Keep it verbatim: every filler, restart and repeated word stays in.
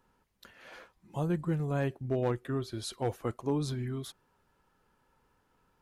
Maligram Lake boat cruises offer close views.